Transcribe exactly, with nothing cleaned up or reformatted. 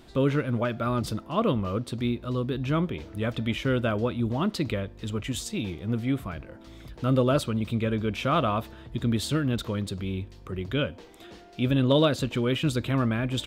exposure and white balance in auto mode to be a little bit jumpy. You have to be sure that what you want to get is what you see in the viewfinder. Nonetheless, when you can get a good shot off, you can be certain it's going to be pretty good. Even in low light situations, the camera manages